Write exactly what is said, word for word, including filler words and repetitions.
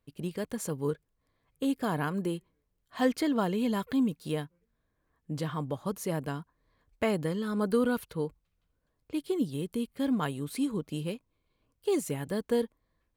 بکری کا تصور ایک آرام دہ ہلچل والے علاقے میں کیا جہاں بہت زیادہ پیدل آمد و رفت ہو، لیکن یہ دیکھ کر مایوسی ہوتی ہے کہ زیادہ تر